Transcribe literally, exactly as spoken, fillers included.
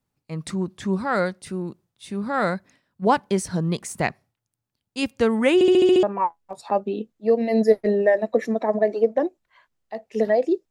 And to, to her, to, to her, what is her next step? If the rate مع أصحابي يوم ننزل ناكل في مطعم غالي جدا، أكل غالي،